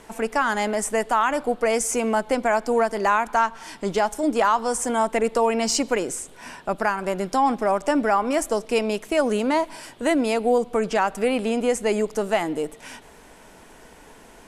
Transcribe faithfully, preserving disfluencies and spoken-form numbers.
Afrikane mesdhetare ku presim temperaturat e larta gjatë fundjavës në territorin e Shqipërisë. Pra në vendin tonë për orë të mbrëmjes do të kemi kthjellime dhe mjegull për gjatë verilindjes dhe jug të vendit.